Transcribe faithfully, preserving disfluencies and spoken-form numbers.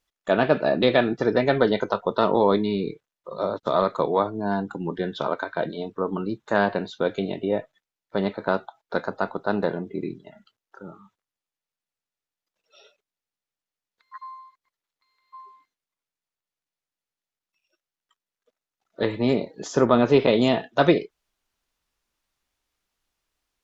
Karena kata- dia kan ceritanya kan banyak ketakutan, oh ini eh, soal keuangan, kemudian soal kakaknya yang belum menikah dan sebagainya. Dia banyak keka- ketakutan dalam dirinya. Gitu. Eh, ini seru banget sih kayaknya. Tapi